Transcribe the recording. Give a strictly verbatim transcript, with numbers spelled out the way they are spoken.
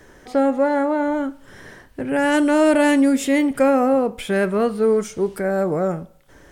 Rano raniusieńko przewozu szukała.